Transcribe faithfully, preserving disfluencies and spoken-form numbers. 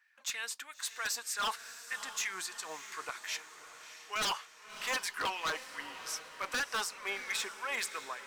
a chance to express itself and to choose its own production. Well, kids grow like weeds, but that doesn't mean we should raise them like